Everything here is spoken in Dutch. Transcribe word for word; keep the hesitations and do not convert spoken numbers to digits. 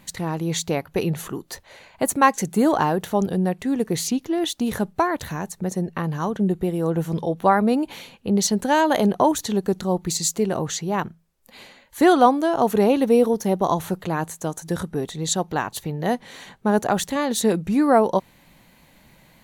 Australië sterk beïnvloedt. Het maakt deel uit van een natuurlijke cyclus die gepaard gaat met een aanhoudende periode van opwarming in de centrale en oostelijke tropische Stille Oceaan. Veel landen over de hele wereld hebben al verklaard dat de gebeurtenis zal plaatsvinden, maar het Australische Bureau of